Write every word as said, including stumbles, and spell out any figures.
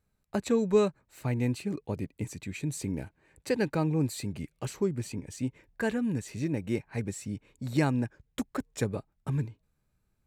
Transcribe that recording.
ꯑꯆꯧꯕ financial audit ꯏꯟꯁꯇꯤꯇ꯭ꯌꯨꯁꯟꯁꯤꯡꯅ ꯆꯠꯅ-ꯀꯥꯡꯂꯣꯟꯁꯤꯡꯒꯤ ꯑꯁꯣꯏꯕꯁꯤꯡ ꯑꯁꯤ ꯀꯔꯝꯅ ꯁꯤꯖꯤꯟꯅꯒꯦ ꯍꯥꯏꯕꯁꯤ ꯌꯥꯝꯅ ꯇꯨꯀꯠꯆꯕ ꯑꯃꯅꯤ꯫